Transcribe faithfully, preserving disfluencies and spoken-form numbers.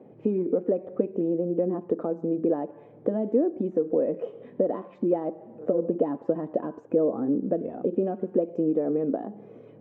if you reflect quickly, then you don't have to constantly be like, did I do a piece of work that actually I filled the gaps or had to upskill on? But yeah. if you're not reflecting, you don't remember.